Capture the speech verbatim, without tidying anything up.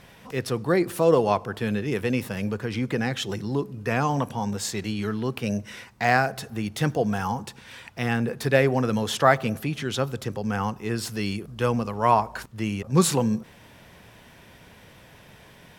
It's a great photo opportunity, if anything, because you can actually look down upon the city. You're looking at the Temple Mount. And today, one of the most striking features of the Temple Mount is the Dome of the Rock. The Muslim